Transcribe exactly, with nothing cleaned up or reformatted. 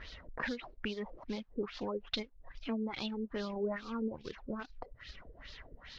Cursed be the smith who forged it, and the anvil whereon it was wrought.